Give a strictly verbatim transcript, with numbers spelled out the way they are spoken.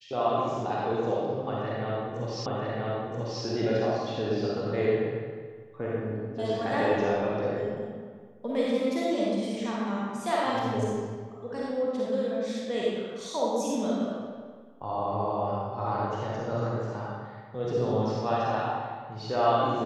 需要一直来回走动的话，你在那要走十你在那要走十几个小时，确实是很累的，会很就是感觉比较要对。我每天睁眼就去上班，下班就回家，我感觉我整个人是被耗尽了的。哦，哇，那天真的很惨，因为这种情况下，你需要一直